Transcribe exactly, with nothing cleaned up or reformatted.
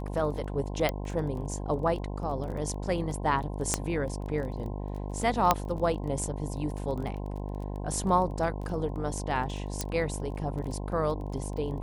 velvet with jet trimmings, a white collar as plain as that of the severest Puritan, set off the whiteness of his youthful neck. A small dark-colored mustache scarcely covered his curled, disdainful